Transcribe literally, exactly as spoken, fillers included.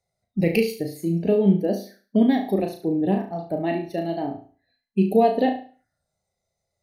D'aquestes cinc preguntes, una correspondrà al temari general i quatre